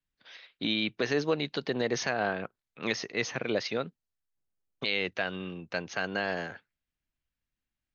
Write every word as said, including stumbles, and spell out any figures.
Y pues es bonito tener esa, es- esa relación eh, tan, tan sana